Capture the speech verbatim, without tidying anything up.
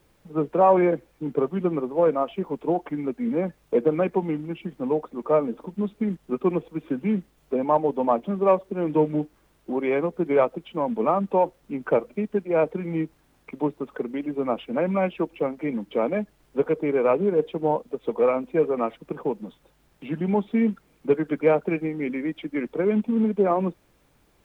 Za zdravje in pravilen razvoj naših otrok in mladine eden najpomembnejših nalog lokalne skupnosti, zato nas veseli, da imamo v domačem zdravstvenem domu urejeno pediatrično ambulanto in kar dve pediatrini, ki boste skrbeli za naše najmlajše občanke in občane, za katere radi rečemo, da so garancija za našo prihodnost. Želimo si, da bi pediatrini imeli večji del preventivnih dejavnosti,